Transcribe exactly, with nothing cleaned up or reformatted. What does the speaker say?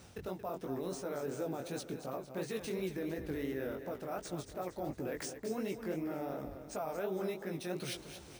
În patru luni să realizăm acest spital, pe zece mii de metri pătrați, un spital complex, unic în țară, unic în centru